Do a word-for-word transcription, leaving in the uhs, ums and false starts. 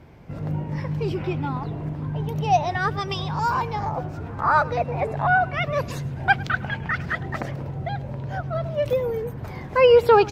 Are you getting off? Are you getting off of me? Oh no! Oh goodness! Oh goodness! What are you doing? Are you so excited?